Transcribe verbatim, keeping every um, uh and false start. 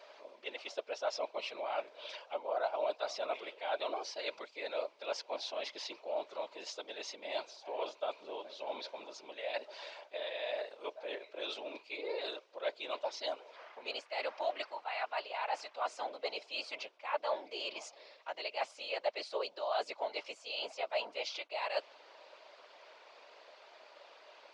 benefício da prestação continuada. Agora, onde está sendo aplicado, eu não sei, porque né, pelas condições que se encontram aqueles estabelecimentos, todos, tanto dos homens como das mulheres, é, eu presumo que por aqui não está sendo. O Ministério Público vai avaliar a situação do benefício de cada um deles. A Delegacia da Pessoa Idosa e com Deficiência vai investigar a